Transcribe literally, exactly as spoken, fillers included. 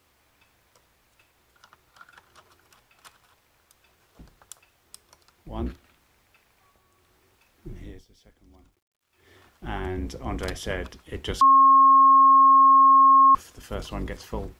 One. And here's the second one. And Andre said it just, if the first one gets full.